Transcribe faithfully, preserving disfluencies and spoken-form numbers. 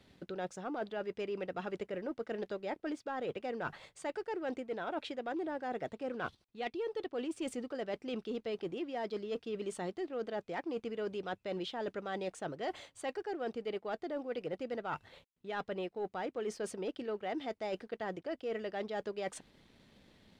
තුනක් සහ මද්ද්‍රව්‍ය පෙරීමට භාවිත කරන උපකරණ තොගයක් පොලිස් භාරයට ගැනුණා. සැකකරුවන් තිදෙනා ආරක්ෂිත බන්ධනාගාරගත කෙරුණා. යටියන්තට පොලිසිය සිදු කළ වැටලීම් කිහිපයකදී ව්‍යාජ ලියකියවිලි සහිත රෝද රථයක් නීති විරෝධී මත්පැන් විශාල ප්‍රමාණයක් සමග සැකකරුවන් තිදෙනෙකු අත්අඩංගුවට ගෙන තිබෙනවා. යාපනයේ කෝපයි පොලිස් වසමේ කිලෝග්‍රෑම් හැත්තෑ එකකට අධික කේරළ ගංජා තොගයක්